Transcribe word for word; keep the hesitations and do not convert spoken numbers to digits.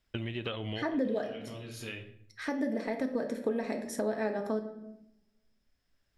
الميديا ده او موقع حدد وقت. عامل ازاي؟ حدد لحياتك وقت في كل حاجة، سواء علاقات،